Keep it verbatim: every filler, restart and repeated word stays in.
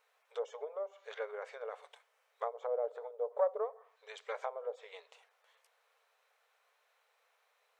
dos segundos es la duración de la foto. Vamos a ver al segundo cuatro, desplazamos la siguiente.